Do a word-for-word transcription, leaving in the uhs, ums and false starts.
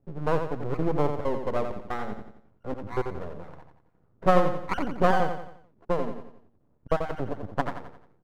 This is the most agreeable place that I can find in the world right now. Because I don't think that is a fact.